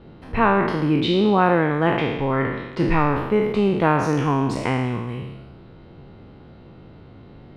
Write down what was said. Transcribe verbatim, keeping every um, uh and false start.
Power the Eugene Water and Electric Board to power fifteen thousand homes annually.